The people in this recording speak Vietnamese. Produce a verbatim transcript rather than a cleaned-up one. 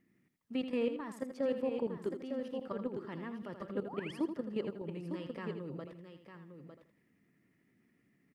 Vì thế mà sân chơi vô cùng tự tin khi có đủ khả năng và thực lực để giúp thương hiệu của mình ngày càng nổi bật.